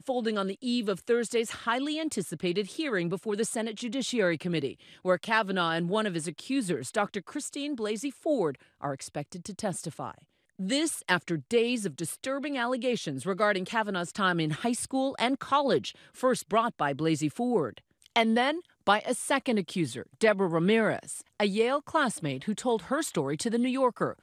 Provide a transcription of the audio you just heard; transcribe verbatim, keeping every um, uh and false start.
folding on the eve of Thursday's highly anticipated hearing before the Senate Judiciary Committee, where Kavanaugh and one of his accusers, Doctor Christine Blasey Ford, are expected to testify. This after days of disturbing allegations regarding Kavanaugh's time in high school and college, first brought by Blasey Ford. And then by a second accuser, Deborah Ramirez, a Yale classmate who told her story to The New Yorker,